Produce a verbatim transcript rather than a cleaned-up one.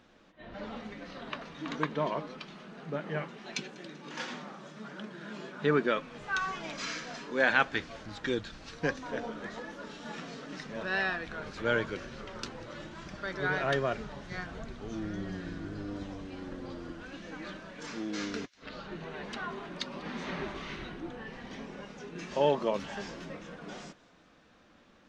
Big dog, but yeah. Here we go. We are happy. It's good. Yeah. Very good. It's very good. Very good. Aivar. Yeah. Ooh. Ooh. Oh God.